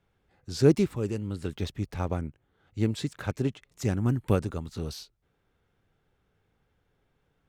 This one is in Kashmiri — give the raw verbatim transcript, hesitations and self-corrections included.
ذٲتی فٲیدن منز دلچسپی تھاوان ییمہِ سۭتۍ خطرٕچ ژینونہِ پٲدٕ گٲمٕژ ٲس ۔